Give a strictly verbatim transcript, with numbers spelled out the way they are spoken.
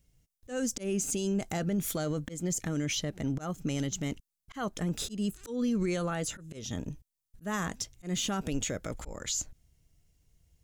Those days seeing the ebb and flow of business ownership and wealth management helped Ankiti fully realize her vision. That and a shopping trip, of course.